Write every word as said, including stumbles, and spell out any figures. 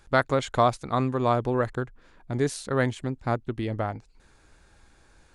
backlash caused an unreliable record, and this arrangement had to be abandoned.